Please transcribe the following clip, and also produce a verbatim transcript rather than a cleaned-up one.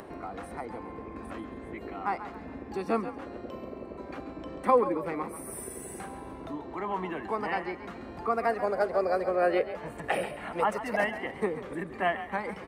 かです。はい、じゃあ持っててください。ステッカー。はい。じゃじゃん。タオルでございます。これも緑ですね。こんな感じ。こんな感じ、こんな感じ、こんな感じ、こんな感じ。めっちゃ近い。絶対。はい。